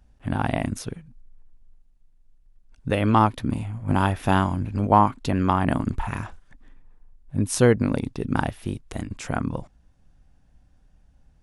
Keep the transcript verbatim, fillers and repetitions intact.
And I answered. They mocked me when I found and walked in mine own path, and certainly did my feet then tremble.